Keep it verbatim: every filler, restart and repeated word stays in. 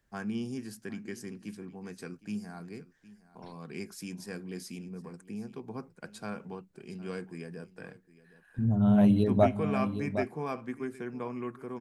कहानी ही जिस तरीके से इनकी फिल्मों में चलती हैं आगे, और एक सीन से अगले सीन में बढ़ती हैं, तो बहुत अच्छा, बहुत इंजॉय किया जाता है। हाँ ये तो बात। बिल्कुल आप भी देखो, आप भी कोई फिल्म डाउनलोड करो।